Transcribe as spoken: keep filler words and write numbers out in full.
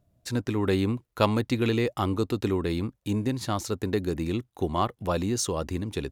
പ്രവചനത്തിലൂടെയും കമ്മിറ്റികളിലെ അംഗത്വത്തിലൂടെയും Indian ശാസ്ത്രത്തിന്റെ ഗതിയിൽ കുമാർ വലിയ സ്വാധീനം ചെലുത്തി.